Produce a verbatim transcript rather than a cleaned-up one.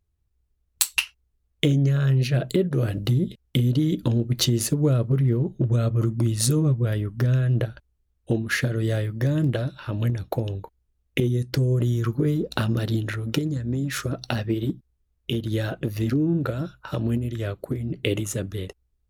Enyanja Edward eri omu bukiizi bwa buryo bwa burigwizooba bwa Uganda omu sharo ya Uganda hamwe na Congo. Eyetoreirwe amarindiro g'enyamaishwa abiri erya Virunga hamwe n'erya Queen Elizabeth.